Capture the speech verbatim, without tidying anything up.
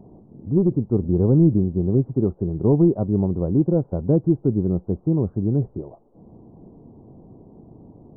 Двигатель турбированный, бензиновый, четырехцилиндровый, объемом два литра, с отдачей сто девяносто семь лошадиных сил.